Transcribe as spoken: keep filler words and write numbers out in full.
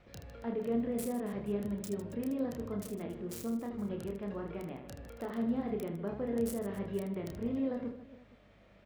Adegan Reza Rahadian mencium Prilly Latuconsina itu sontak menggegerkan warganet. Tak hanya adegan baper Reza Rahadian dan Prilly Latuconsina,